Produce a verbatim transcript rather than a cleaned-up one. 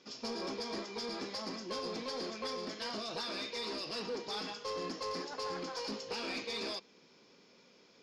¿Saben que yo soy su pana? ¿Saben que yo